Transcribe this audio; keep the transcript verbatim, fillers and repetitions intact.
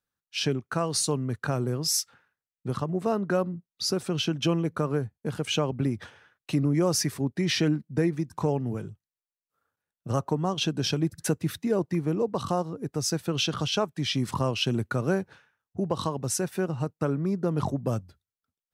של קרסון מקלרס, וכמובן גם ספר של ג'ון לקארה, איך אפשר בלי, כינויו הספרותי של דיוויד קורנוול. רק אומר שדשליט קצת הפתיע אותי ולא בחר את הספר שחשבתי שיבחר של לקארה, הוא בחר בספר התלמיד המכובד.